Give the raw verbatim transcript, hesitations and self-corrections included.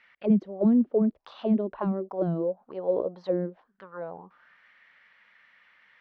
In its one-fourth candle power glow, we will observe the room.